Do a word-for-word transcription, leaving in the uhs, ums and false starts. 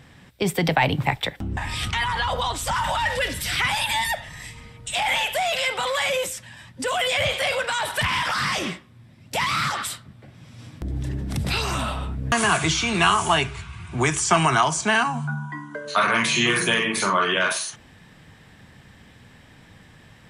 is the dividing factor. And I don't want someone with hated anything in police doing anything with my family. Get out! I'm out. Is she not, like, with someone else now? I think she is dating somebody, yes.